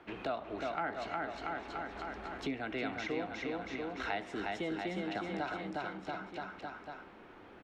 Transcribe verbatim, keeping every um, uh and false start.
五到五十二节，经上这样说：孩子渐渐长大，